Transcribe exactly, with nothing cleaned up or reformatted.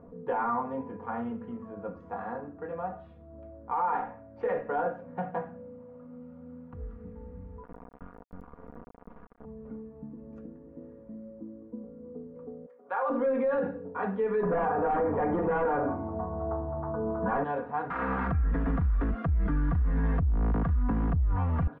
down into tiny pieces of sand, pretty much. Alright, cheers, bros. That was really good. I'd give it that. I I give that a nine out of ten.